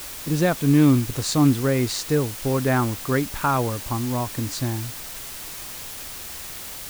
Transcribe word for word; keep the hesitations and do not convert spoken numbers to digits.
It is afternoon, but the sun's rays still pour down with great power upon rock and sand.